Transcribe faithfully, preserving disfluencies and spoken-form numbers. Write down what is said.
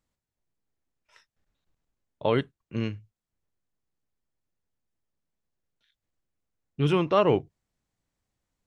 어, 일, 음. 요즘은 따로